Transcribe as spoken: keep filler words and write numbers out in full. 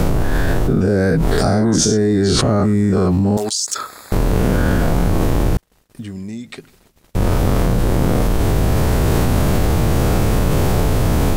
that I would say is probably the most unique